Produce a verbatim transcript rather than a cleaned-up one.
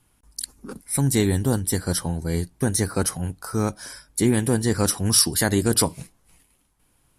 风节缘盾介壳虫为盾介壳虫科节缘盾介壳虫属下的一个种。